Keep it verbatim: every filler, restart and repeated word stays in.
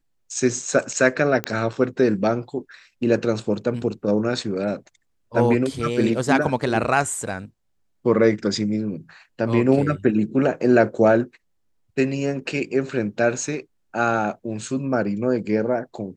Se sa- sacan la caja fuerte del banco y la transportan por toda una ciudad. También Ok, hubo una o sea, película, como que la arrastran. correcto, así mismo. También hubo una Ok. película en la cual tenían que enfrentarse a un submarino de guerra con